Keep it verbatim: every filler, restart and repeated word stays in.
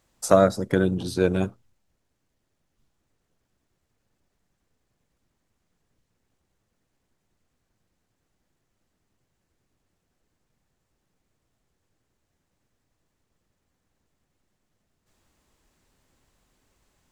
Sabe, você tá querendo dizer, né?